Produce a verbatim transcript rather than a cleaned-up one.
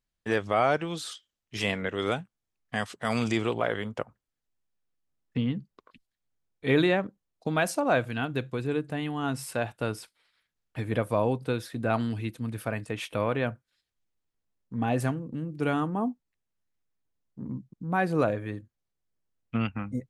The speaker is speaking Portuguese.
Ele é vários gêneros, né? É, é um livro leve, então. Sim. Ele é, começa leve, né? Depois ele tem umas certas reviravoltas que dá um ritmo diferente à história, mas é um, um drama mais leve. Uhum.